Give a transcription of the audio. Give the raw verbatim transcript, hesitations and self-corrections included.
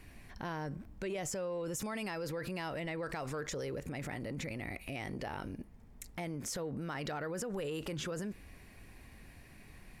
Uh, but yeah, so this morning I was working out, and I work out virtually with my friend and trainer. And, um, and so my daughter was awake and she wasn't